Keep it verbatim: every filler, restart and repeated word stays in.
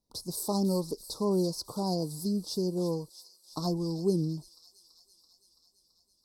to the final victorious cry of Vincero, I will win.